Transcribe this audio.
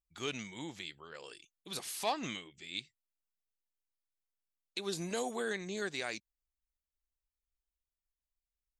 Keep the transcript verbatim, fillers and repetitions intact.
good movie, really. It was a fun movie. It was nowhere near the idea.